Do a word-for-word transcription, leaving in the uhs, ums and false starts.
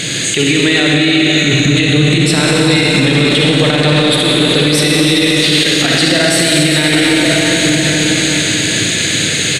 क्योंकि मैं अभी मुझे दो तीन साल हो गए मैं बच्चों को पढ़ाता हूँ दोस्तों, तो तभी से मुझे अच्छी तरह से इंडियन आर्मी